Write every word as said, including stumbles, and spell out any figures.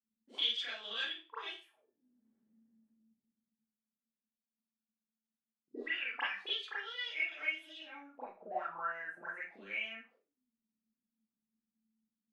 Quente calor, mas... Hum, tá, quente calor é, vai exagerar um pouco, mas, mas aqui é...